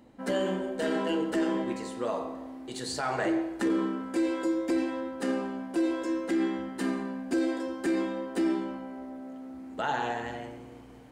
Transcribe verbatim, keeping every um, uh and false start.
dun, dun, dun, dun, which is wrong. It should sound like bye.